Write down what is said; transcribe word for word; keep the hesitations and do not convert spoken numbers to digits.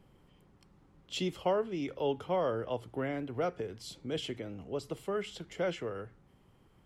Chief Harvey O. Carr of Grand Rapids, Michigan was the first treasurer.